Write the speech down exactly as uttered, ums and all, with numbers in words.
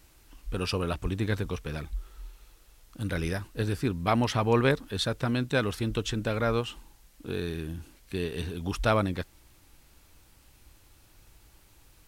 pero sobre las políticas de Cospedal, en realidad. Es decir, vamos a volver exactamente a los ciento ochenta grados eh, que gustaban en Castilla.